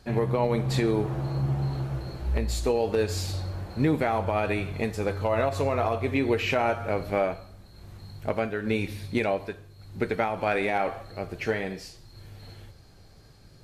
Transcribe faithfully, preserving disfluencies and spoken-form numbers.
And we're going to install this new valve body into the car. And I also want to, I'll give you a shot of, uh, of underneath, you know, the, with the valve body out of the trans.